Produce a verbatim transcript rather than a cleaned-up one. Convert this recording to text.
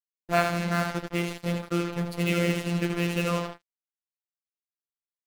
Classification include continuation, divisional,